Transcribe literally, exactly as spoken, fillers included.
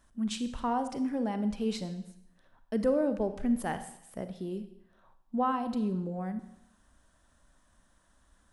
When she paused in her lamentations, "Adorable princess," said he, "why do you mourn?"